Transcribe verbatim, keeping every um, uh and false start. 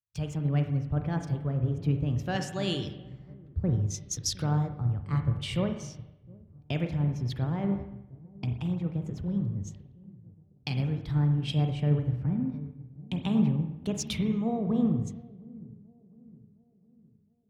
take something away from this podcast, take away these two things. Firstly, please subscribe on your app of choice. Every time you subscribe, an angel gets its wings. And every time you share the show with a friend, an angel gets two more wings.